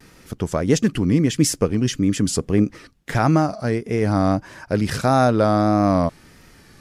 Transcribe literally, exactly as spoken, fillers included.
התופעה. יש נתונים, יש מספרים רשמיים שמספרים כמה ההליכה ל...